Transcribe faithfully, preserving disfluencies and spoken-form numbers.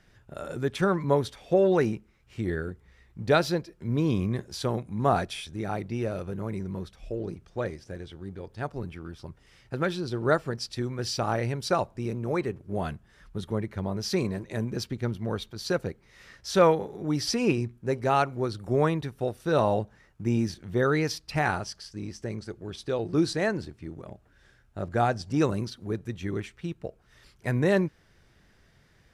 Uh, the term most holy here doesn't mean so much the idea of anointing the most holy place, that is a rebuilt temple in Jerusalem, as much as a reference to Messiah himself. The anointed one was going to come on the scene, and, and this becomes more specific. So we see that God was going to fulfill these various tasks, these things that were still loose ends, if you will, of God's dealings with the Jewish people. And then